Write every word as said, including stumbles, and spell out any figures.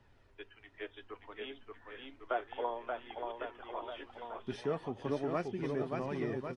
بتونیم حفظ بکنیم بر بسیار خوب. خدا قوت میگیم.